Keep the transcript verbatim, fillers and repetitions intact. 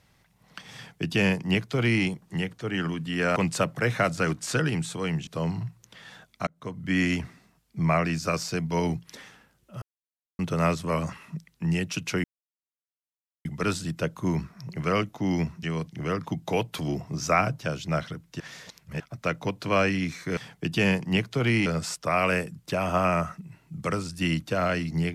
Viete, niektorí, niektorí ľudia konca prechádzajú celým svojim životom, ako by mali za sebou, som to nazval, niečo, čo ich brzdí, takú veľkú, veľkú kotvu, záťaž na chrbte. A tá kotva ich, viete, niektorí stále ťahá, brzdí, ťahá ich niekde